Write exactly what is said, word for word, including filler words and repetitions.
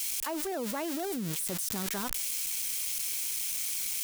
I will right willingly, said Snowdrop.